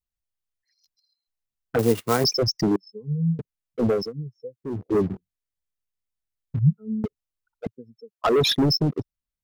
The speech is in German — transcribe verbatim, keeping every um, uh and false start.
Also, ich weiß, dass die Sonne in der Sonne sehr viel. Mhm. Ähm, alles schließend ist